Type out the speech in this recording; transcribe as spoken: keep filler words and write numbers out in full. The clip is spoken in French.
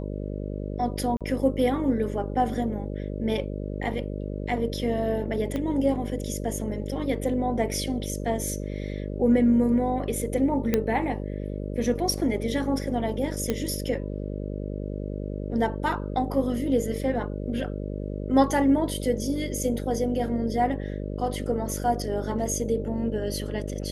En tant qu'Européens, on le voit pas vraiment, mais avec avec, heu, bah, il y a tellement de guerres, en fait, qui se passent en même temps, il y a tellement d'actions qui se passent au même moment et c'est tellement global que je pense qu'on est déjà rentré dans la guerre. C'est juste qu'on n'a pas encore vu les effets, ben, je mentalement, tu te dis: «C'est une troisième guerre mondiale» quand tu commenceras à te ramasser des bombes, heu, sur la tête.